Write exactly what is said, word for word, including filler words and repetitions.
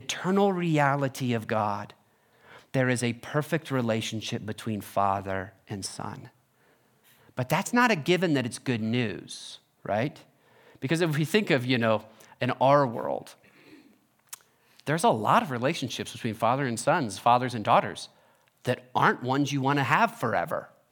eternal reality of God, there is a perfect relationship between Father and Son. But that's not a given that it's good news, right? Because if we think of, you know, in our world, there's a lot of relationships between father and sons, fathers and daughters, that aren't ones you want to have forever,